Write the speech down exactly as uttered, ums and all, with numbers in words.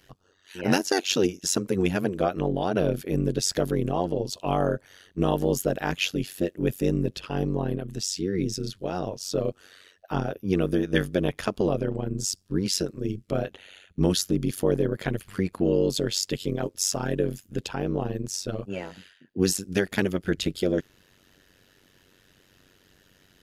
Yeah. And that's actually something we haven't gotten a lot of in the Discovery novels, are novels that actually fit within the timeline of the series as well. So, uh, you know, there there have been a couple other ones recently, but mostly before they were kind of prequels or sticking outside of the timelines. So yeah. Was there kind of a particular